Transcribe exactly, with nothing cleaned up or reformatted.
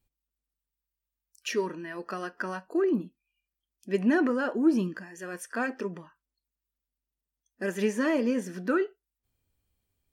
Черная около колокольни видна была узенькая заводская труба. Разрезая лес вдоль,